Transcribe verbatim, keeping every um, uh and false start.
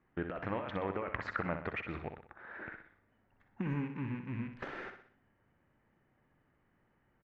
віддати належне, але давай про Сакрамент трошки згодом.